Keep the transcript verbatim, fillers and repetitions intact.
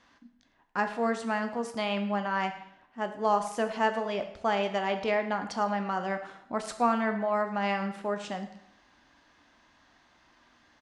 I forged my uncle's name when I had lost so heavily at play that I dared not tell my mother or squander more of my own fortune.